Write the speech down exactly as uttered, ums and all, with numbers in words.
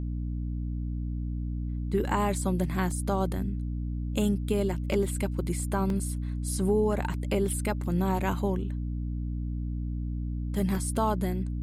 Du är som den här staden. Enkel att älska på distans, svår att älska på nära håll. Den här staden